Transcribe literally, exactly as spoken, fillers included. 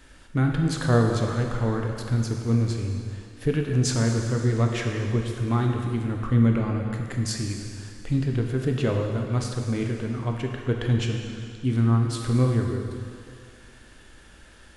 Manton's car was a high-powered, expensive limousine, fitted inside with every luxury of which the mind of even a prima donna could conceive, painted a vivid yellow that must have made it an object of attention even on its familiar route.